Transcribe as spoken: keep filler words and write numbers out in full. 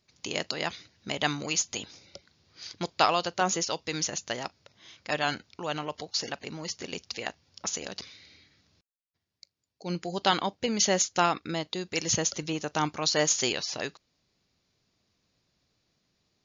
tietoja meidän muistiin. Mutta aloitetaan siis oppimisesta ja käydään luennon lopuksi läpi muistiin liittyviä asioita. Kun puhutaan oppimisesta, me tyypillisesti viitataan prosessiin, jossa yksi